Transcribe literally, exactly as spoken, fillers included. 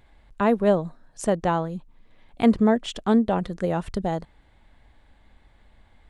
"I will," said Dolly, and marched undauntedly off to bed.